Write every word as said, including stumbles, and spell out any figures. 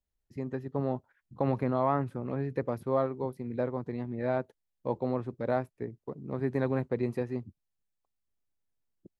siente así como, como que no avanzo. No sé si te pasó algo similar cuando tenías mi edad o cómo lo superaste. Pues, no sé si tienes alguna experiencia así.